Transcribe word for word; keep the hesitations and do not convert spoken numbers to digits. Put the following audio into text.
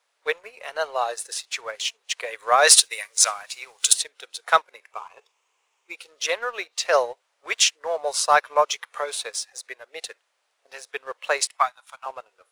When we analyze the situation which gave rise to the anxiety or to symptoms accompanied by it, we can generally tell which normal psychologic process has been omitted and has been replaced by the phenomenon of